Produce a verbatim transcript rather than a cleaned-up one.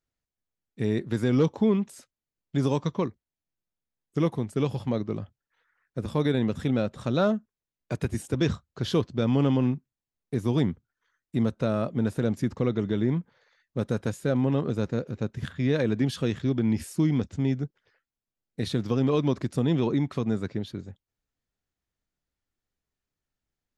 וזה לא קונץ לזרוק הכל. זה לא קונץ, זה לא חוכמה גדולה. אתה יכול להגיד, אני מתחיל מההתחלה, אתה תסתבך קשות בהמון המון אזורים, אם אתה מנסה להמציא את כל הגלגלים, ואתה תעשה המון, אז אתה, אתה תחיה, הילדים שלך יחיו בניסוי מתמיד, של דברים מאוד מאוד קיצוניים, ורואים כבר נזקים של זה.